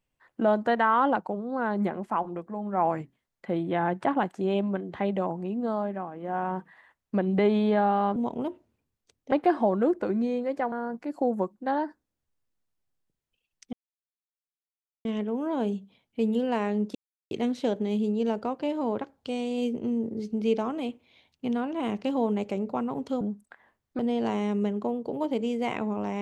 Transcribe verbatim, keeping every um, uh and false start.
Lên tới đó là cũng à, nhận phòng được luôn rồi. Thì à, chắc là chị em mình thay đồ nghỉ ngơi rồi à, mình đi à, Muộn lắm. mấy cái hồ nước tự nhiên ở trong à, cái khu vực đó. À đúng rồi, hình như là chị, chị đang search này, hình như là có cái hồ Đắc Kê ừ, gì đó này. Nghe nói là cái hồ này cảnh quan nó cũng thơm. Cho nên là mình cũng cũng có thể đi dạo hoặc là